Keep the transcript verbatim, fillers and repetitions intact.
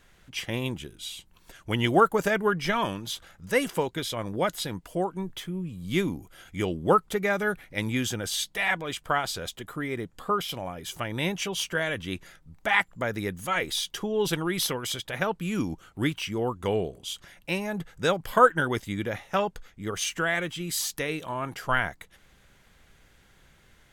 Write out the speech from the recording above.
changes. When you work with Edward Jones, they focus on what's important to you. You'll work together and use an established process to create a personalized financial strategy backed by the advice, tools, and resources to help you reach your goals. And they'll partner with you to help your strategy stay on track.